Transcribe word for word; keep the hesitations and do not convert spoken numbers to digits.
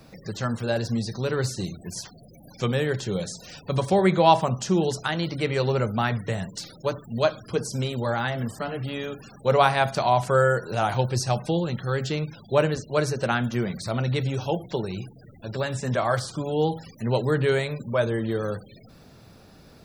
The term for that is music literacy. It's familiar to us. But before we go off on tools, I need to give you a little bit of my bent. What what puts me where I am in front of you? What do I have to offer that I hope is helpful, encouraging? What is, what is it that I'm doing? So I'm going to give you, hopefully, a glimpse into our school and what we're doing, whether you're